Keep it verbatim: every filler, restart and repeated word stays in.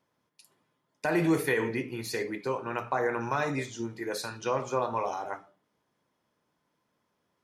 Tali due feudi, in seguito, non appaiono mai disgiunti da San Giorgio alla Molara.